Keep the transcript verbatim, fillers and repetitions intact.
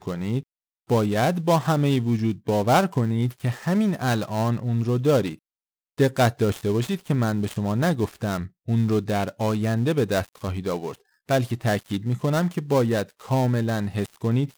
کنید، باید با همه وجود باور کنید که همین الان اون رو دارید. دقت داشته باشید که من به شما نگفتم اون رو در آینده به دست خواهید آورد، بلکه تأکید میکنم که باید کاملا حس کنید